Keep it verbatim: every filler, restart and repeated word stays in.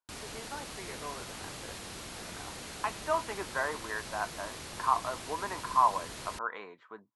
He's only three years older than that, but I don't know. I still think it's very weird that a, co- a woman in college of her age would